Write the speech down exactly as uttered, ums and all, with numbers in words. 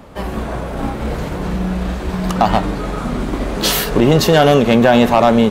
우리 흰치녀는 굉장히 사람이